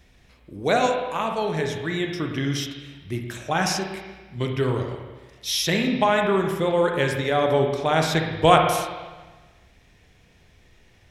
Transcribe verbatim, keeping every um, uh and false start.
Well, Avo has reintroduced the classic Maduro. Same binder and filler as the Avo Classic, but